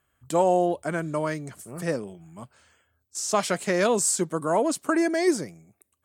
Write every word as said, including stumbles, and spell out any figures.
dull and annoying huh? film. Sasha Cale's Supergirl was pretty amazing.